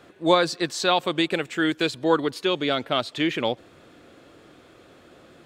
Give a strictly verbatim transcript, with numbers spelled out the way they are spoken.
was itself a beacon of truth, this board would still be unconstitutional.